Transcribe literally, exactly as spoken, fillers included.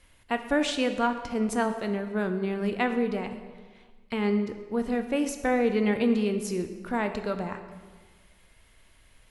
At first she had locked herself in her room nearly every day, and, with her face buried in her Indian suit, cried to go back.